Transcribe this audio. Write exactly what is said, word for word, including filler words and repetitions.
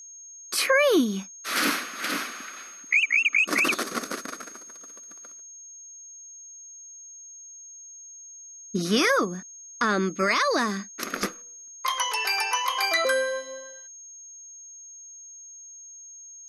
Tree. U. Umbrella.